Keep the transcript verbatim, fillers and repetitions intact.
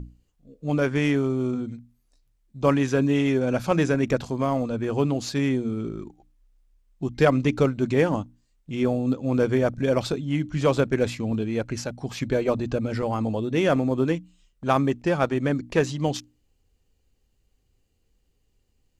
on avait, euh, dans les années, à la fin des années quatre-vingts, on avait renoncé euh, au terme d'école de guerre et on, on avait appelé, alors ça, il y a eu plusieurs appellations, on avait appelé ça cours supérieur d'état-major à un moment donné. À un moment donné, l'armée de terre avait même quasiment